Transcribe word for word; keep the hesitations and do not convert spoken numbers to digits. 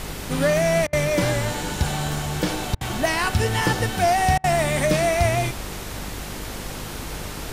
rain, laughing at the pain.